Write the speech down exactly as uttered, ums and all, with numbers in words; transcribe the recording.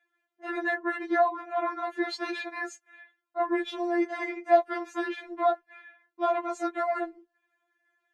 Internet radio, and I don't know if your station is originally a F M station, but a lot of us are doing